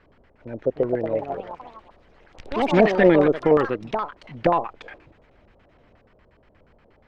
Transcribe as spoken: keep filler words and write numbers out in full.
And I put the ring over it. Next thing I look for is a dot. dot.